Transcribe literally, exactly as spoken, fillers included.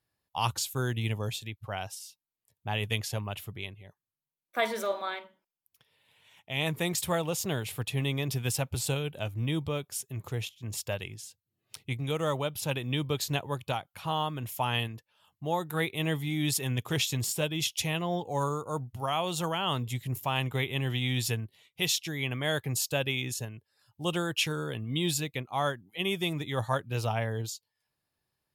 Oxford University Press. Maddie, thanks so much for being here. Pleasure's all mine. And thanks to our listeners for tuning into this episode of New Books in Christian Studies. You can go to our website at new books network dot com and find more great interviews in the Christian Studies channel, or or browse around. You can find great interviews in history and American studies and literature and music and art, anything that your heart desires.